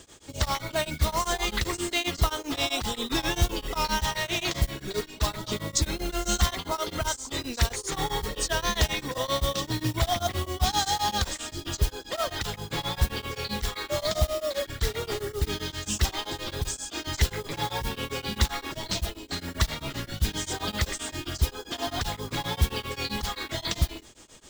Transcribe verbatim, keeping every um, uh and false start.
ฟังเพลงขอให้คุณได้ฟังไม่ให้ลืมไปเมื่อความคิดถึงและความรักคุณน่าสนใจ